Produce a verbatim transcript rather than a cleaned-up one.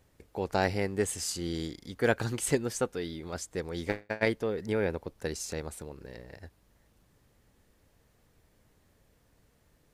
結構大変ですし、いくら換気扇の下と言いましても意外と匂いは残ったりしちゃいますもんね。